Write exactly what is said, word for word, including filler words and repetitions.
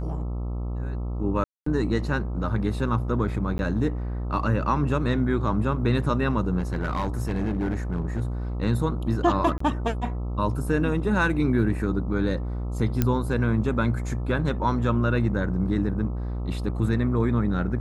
Evet Tuğba. Ben de geçen daha geçen hafta başıma geldi. A- e, amcam en büyük amcam beni tanıyamadı mesela. Altı senedir görüşmüyormuşuz. En son biz altı sene önce her gün görüşüyorduk böyle. Sekiz on sene önce ben küçükken hep amcamlara giderdim, gelirdim. İşte kuzenimle oyun oynardık.